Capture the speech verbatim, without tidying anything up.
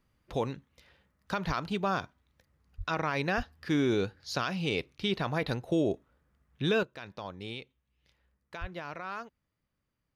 พ้นคำถามที่ว่าอะไรนะคือสาเหตุที่ทำให้ทั้งคู่เลิกกันตอนนี้การหย่าร้าง